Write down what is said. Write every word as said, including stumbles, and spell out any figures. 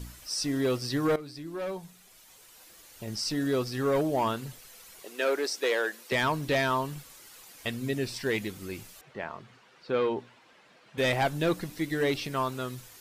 serial zero zero and serial zero one, and notice they are down down administratively down, so they have no configuration on them.